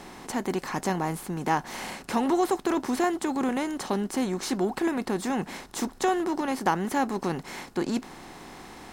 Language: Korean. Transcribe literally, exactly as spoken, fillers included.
차들이 가장 많습니다. 경부고속도로 부산 쪽으로는 전체 육십오 킬로미터 중 죽전 부근에서 남사 부근, 또 이